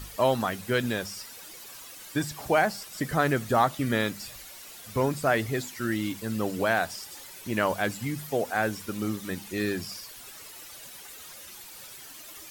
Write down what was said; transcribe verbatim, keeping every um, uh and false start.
Oh my goodness. This quest to kind of document bonsai history in the West, you know, as youthful as the movement is,